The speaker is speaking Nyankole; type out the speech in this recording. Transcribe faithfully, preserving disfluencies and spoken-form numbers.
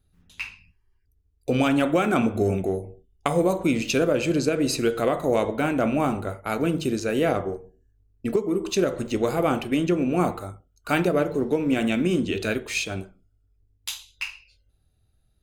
Omwanya gwa Namugongo aho bakwijukira abajulizi abaisirwe kabaka wa Buganda Mwanga ab'enkiriza yaabo nigwo guri kukira kugibwaho abantu bingi omu mwaka kandi abari kuruga omu myanya mingi etari kushishana.